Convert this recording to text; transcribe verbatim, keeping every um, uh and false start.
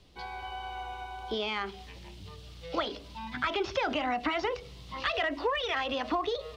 Yeah. Wait, I can still get her a present. I got a great idea, Pokey.